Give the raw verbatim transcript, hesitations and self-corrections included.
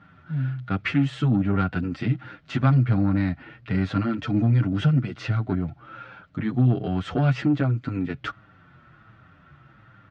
음. 그러니까 필수 의료라든지 지방병원에 대해서는 전공의를 우선 배치하고요. 그리고 어, 소아 심장 등 이제 특